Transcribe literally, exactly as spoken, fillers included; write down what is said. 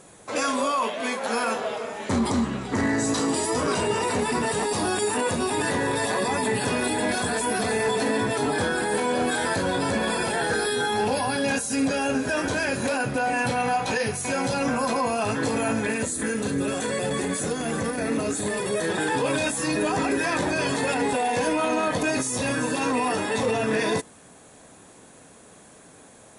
Eu vou picando. Olha assim, garganta pecata, era na pexia, garnoa, tora nespinta, pensando nas mãos. Olha assim, garganta pecata, era na pexia, garnoa, tora nespinta.